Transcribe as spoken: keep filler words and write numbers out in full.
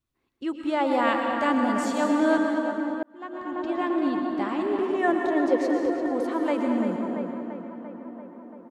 इउ पि आइआ दान मोनसेयावनो लाख कोटी रांनि दाइन बिलियन ट्रेन्जेक्सनफोरखौ सामलायदोंमोन।